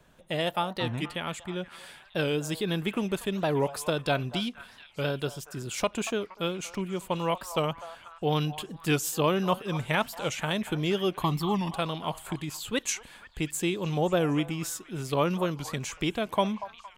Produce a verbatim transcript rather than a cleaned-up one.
Ära der mhm. G T A-Spiele äh, sich in Entwicklung befinden bei Rockstar Dundee. Äh, das ist dieses schottische äh, Studio von Rockstar. Und das soll noch im Herbst erscheinen für mehrere Konsolen, unter anderem auch für die Switch. P C und Mobile Release sollen wohl ein bisschen später kommen.